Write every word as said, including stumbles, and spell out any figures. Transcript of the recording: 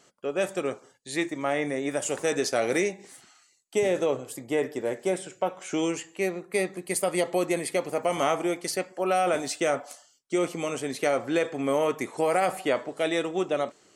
Το δεύτερο ζήτημα είναι οι δασοθέντες αγροί και εδώ στην Κέρκυρα και στους Παξούς και, και, και στα διαπόντια νησιά που θα πάμε αύριο και σε πολλά άλλα νησιά και όχι μόνο σε νησιά. Βλέπουμε ότι χωράφια που καλλιεργούνταν